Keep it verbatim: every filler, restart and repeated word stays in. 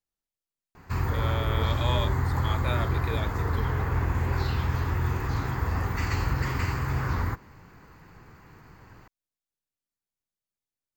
اه آه، سمعتها قبل كده على التيك توك.